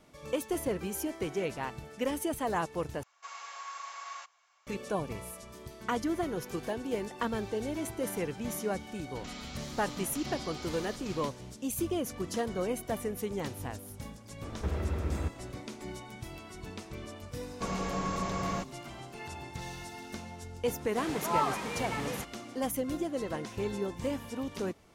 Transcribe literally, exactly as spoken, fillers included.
Este servicio te llega gracias a la aportación de suscriptores. Ayúdanos tú también a mantener este servicio activo. Participa con tu donativo y sigue escuchando estas enseñanzas. Esperamos que al escucharnos, la semilla del Evangelio dé fruto.